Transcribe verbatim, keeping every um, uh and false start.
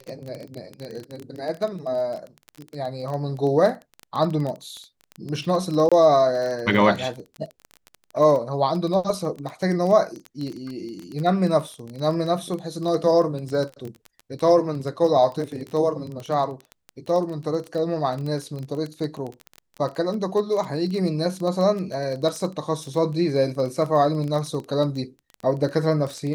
ان ان ان إن البني ادم آه، يعني هو من جواه عنده نقص. مش نقص اللي هو آه، حاجة وحشة. يعني اه هو عنده نقص، محتاج ان هو ي- ي- ينمي نفسه ينمي نفسه بحيث ان هو يطور من ذاته، يطور من ذكائه العاطفي، يطور من مشاعره، يطور من طريقة كلامه مع الناس، من طريقة فكره. فالكلام ده كله هيجي من ناس مثلا آه، دارسة التخصصات دي زي الفلسفة وعلم النفس والكلام دي، او الدكاترة النفسيين